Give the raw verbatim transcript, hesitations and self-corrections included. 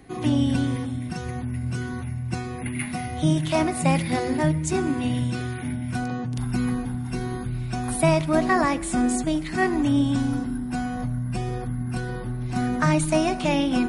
He came and said hello to me. Said, would I like some sweet honey? I say okay and